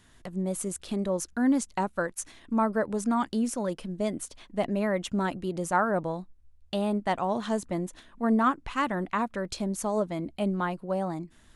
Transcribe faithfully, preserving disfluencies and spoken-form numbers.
Of Missus Kendall's earnest efforts, Margaret was not easily convinced that marriage might be desirable, and that all husbands were not patterned after Tim Sullivan and Mike Whalen.